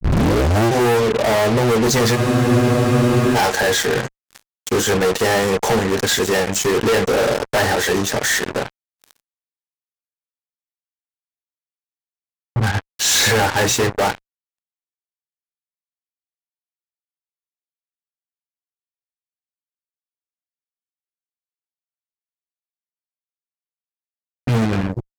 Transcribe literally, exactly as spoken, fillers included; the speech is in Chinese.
然后呃弄了一个健身，然后开始就是每天有空余的时间去练个半小时一小时的。是啊，还行吧。嗯，